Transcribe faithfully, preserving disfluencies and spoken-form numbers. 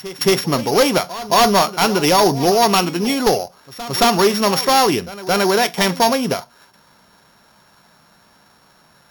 Testament believer. I'm not under the old law, I'm under the new law. For some reason I'm Australian. Don't know where that came from either.